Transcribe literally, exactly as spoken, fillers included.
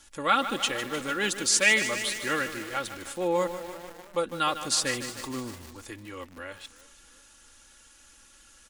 Throughout the chamber there is the same obscurity as before, but not the same gloom within your breast.